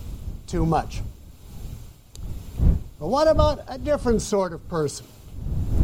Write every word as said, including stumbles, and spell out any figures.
too much. But what about a different sort of person?